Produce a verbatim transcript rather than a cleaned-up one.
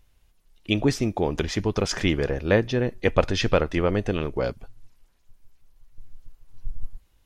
In questi incontri si potrà scrivere, leggere e partecipare attivamente nel web.